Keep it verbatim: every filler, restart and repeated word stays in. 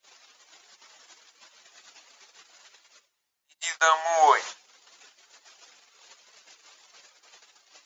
Иди домой.